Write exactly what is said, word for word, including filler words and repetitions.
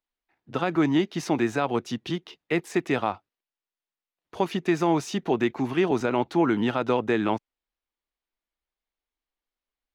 dragonniers qui sont des arbres typiques, et cetera. Profitez-en aussi pour découvrir aux alentours le Mirador del Lance.